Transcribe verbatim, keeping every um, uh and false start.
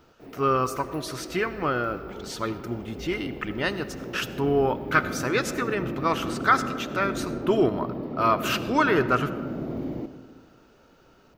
Столкнулся с тем, своих двух детей и племянниц, что, как и в советское время, предполагал, что сказки читаются дома. А в школе, даже